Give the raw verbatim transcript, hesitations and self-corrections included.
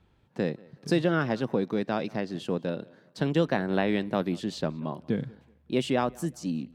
对，最重要还是回归到一开始说的成就感的来源到底是什么？对，也许要自己